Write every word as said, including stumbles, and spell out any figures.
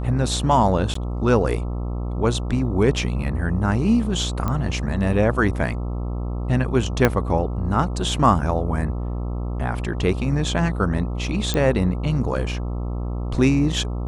and the smallest, Lily, was bewitching in her naive astonishment at everything, and it was difficult not to smile when, after taking the sacrament, she said in English, "Please